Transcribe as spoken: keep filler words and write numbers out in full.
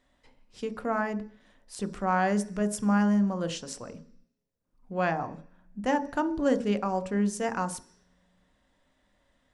he cried, surprised but smiling maliciously. Well, that completely alters the aspect